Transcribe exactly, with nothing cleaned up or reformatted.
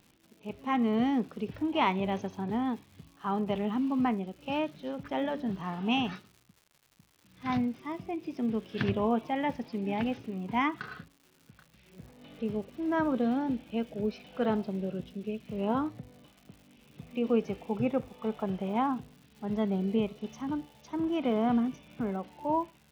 대파는 그리 큰 게 아니라서 저는 가운데를 한 번만 이렇게 쭉 잘라준 다음에 한 사 센티미터 정도 길이로 잘라서 준비하겠습니다. 그리고 콩나물은 백오십 그램 정도를 준비했고요. 그리고 이제 고기를 볶을 건데요. 먼저 냄비에 이렇게 참, 참기름 한 스푼을 넣고